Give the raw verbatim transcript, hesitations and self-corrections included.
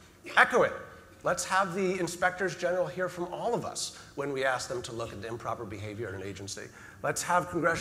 Echo it. Let's have the inspectors general hear from all of us when we ask them to look at improper behavior in an agency. Let's have congressional